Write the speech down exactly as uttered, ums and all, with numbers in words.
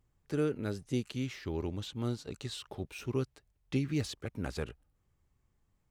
ترٛٲو نزدیٖکی show rooms منٛز أکس خوبصورت ٹی وی یس پیٹھ نظر۔